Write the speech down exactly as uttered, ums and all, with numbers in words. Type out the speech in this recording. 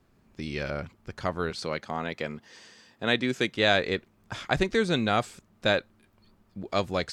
the uh, the cover is so iconic, and and I do think yeah it I think there's enough that of like